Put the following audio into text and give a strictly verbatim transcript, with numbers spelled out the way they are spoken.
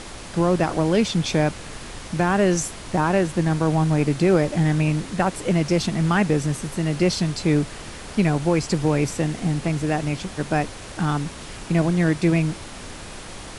grow that relationship, that is that is the number one way to do it. And I mean, that's in addition, in my business, it's in addition to, you know, voice to voice and, and things of that nature. But, um, you know, when you're doing